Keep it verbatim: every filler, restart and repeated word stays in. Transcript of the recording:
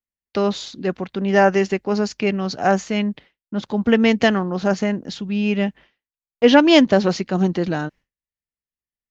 de oportunidades, de cosas que nos hacen, nos complementan o nos hacen subir herramientas, básicamente es la,